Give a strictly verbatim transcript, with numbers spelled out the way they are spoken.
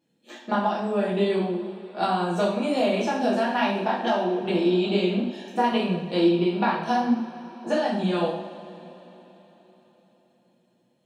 mà mọi người đều uh, giống như thế. Trong thời gian này thì bắt đầu để ý đến gia đình, để ý đến bản thân rất là nhiều.